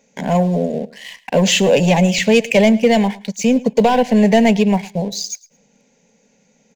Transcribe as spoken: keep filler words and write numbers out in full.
أو أو شو يعني شوية كلام كده محطوطين، كنت باعرف إن ده نجيب محفوظ.